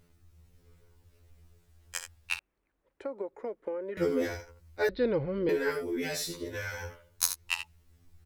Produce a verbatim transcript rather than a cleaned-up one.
Togo kuropɔn ne Lomé agye ne ho mene wɔ wiase nyinaa.